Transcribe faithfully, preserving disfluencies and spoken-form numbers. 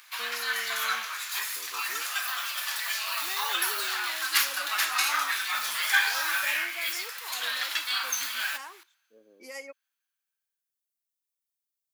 Não, não ia mesmo. Era um lugar meio caro, né? Que ficou de visitar. Uhum. E aí eu